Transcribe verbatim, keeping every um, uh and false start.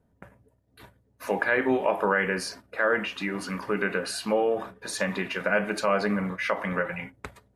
For cable operators, carriage deals included a small percentage of advertising and shopping revenue.